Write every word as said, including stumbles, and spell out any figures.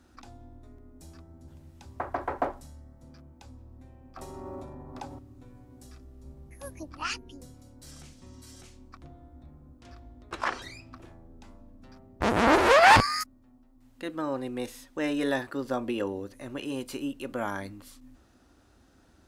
Who could that be? Good morning, miss. We're your local zombie oars, and we're here to eat your brains.